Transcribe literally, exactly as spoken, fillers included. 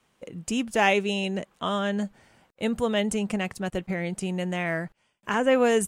deep diving on implementing Connect Method Parenting in there. As I was